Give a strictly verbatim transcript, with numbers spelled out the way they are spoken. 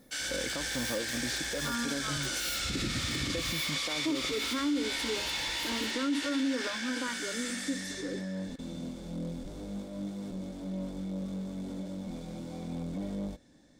Uh, ik had het nog over, dus september tweeduizend zestien van stage lopen. 我参与是嗯江苏那个文化大革命是指